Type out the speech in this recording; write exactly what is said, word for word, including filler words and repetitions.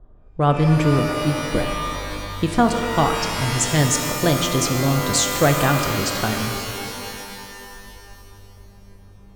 Robin drew a deep breath. He felt hot, and his hands clenched as he longed to strike out at his tyrant.